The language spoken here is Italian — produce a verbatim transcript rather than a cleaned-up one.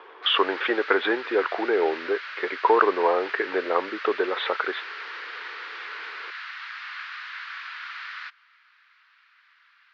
Sono infine presenti alcune onde che ricorrono anche nell'ambito della sacrestia.